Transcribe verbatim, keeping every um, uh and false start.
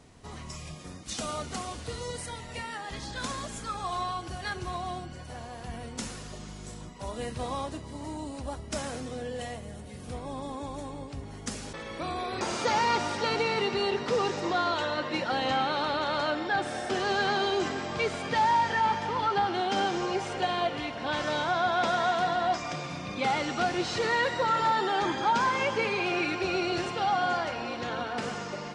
Chantons tous en chœur les chansons de la montagne, en rêvant de pouvoir peindre l'air du vent. Seslenir bir kurtma bir ayağın nasıl, ister ak olalım ister kara. Gel barışık olalım haydi.